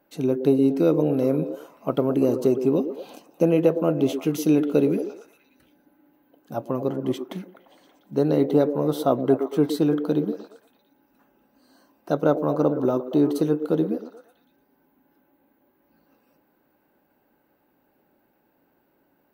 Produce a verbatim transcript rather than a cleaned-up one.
select हो जाइए और नेम ऑटोमेटिक आ जाइए देन ये आप डिस्ट्रिक्ट सिलेक्ट करेंगे आपणकर डिस्ट्रिक्ट देन ये आप सब डिस्ट्रिक्ट सिलेक्ट करेंगे तापर आपणकर ब्लॉक टी सिलेक्ट करेंगे